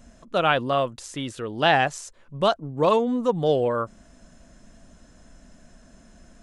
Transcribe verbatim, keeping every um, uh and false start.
Not that I loved Caesar less, but Rome the more.